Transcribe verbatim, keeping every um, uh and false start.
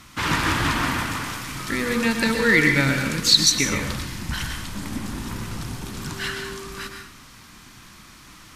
Really not that worried about it. Let's just go.